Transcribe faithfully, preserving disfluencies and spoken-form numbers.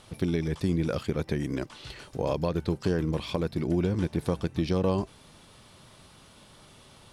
في الليلتين الأخيرتين. وبعد توقيع المرحلة الأولى من اتفاق التجارة